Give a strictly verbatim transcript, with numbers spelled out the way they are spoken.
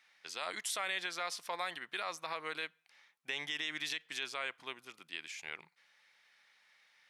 ceza. üç saniye cezası falan gibi biraz daha böyle dengeleyebilecek bir ceza yapılabilirdi diye düşünüyorum.